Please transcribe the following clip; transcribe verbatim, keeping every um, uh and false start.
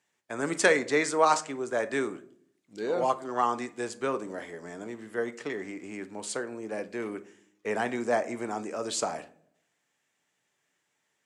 And let me tell you, Jay Zawaski was that dude yeah. walking around this building right here, man. Let me be very clear. He he is most certainly that dude, and I knew that even on the other side.